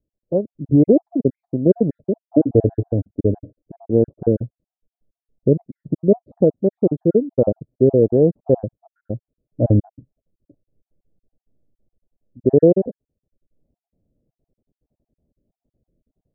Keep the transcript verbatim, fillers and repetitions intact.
Ben diğeri demek istiyorum. Ne demiştim? Ben de efendim diyelim. R S. Ben içinden çıkartmaya çalışıyorum da D R S. Aynen. D